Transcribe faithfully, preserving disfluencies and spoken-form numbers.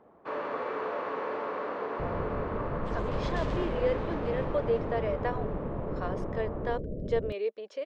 हमेशा अपनी rear view mirror को देखता रहता हूँ, खासकर तब जब मेरे पीछे